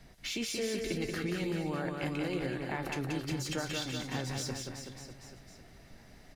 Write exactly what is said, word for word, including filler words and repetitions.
She served in the Korean War and later after Reconstruction as a